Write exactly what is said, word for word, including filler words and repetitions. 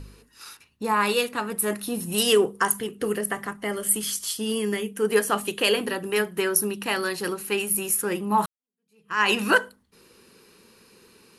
E aí ele tava dizendo que viu as pinturas da Capela Sistina e tudo, e eu só fiquei lembrando, meu Deus, o Michelangelo fez isso aí, morrendo de raiva.